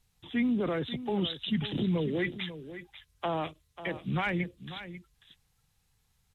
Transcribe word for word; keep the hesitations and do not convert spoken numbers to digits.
thing that I suppose keeps him awake uh, at night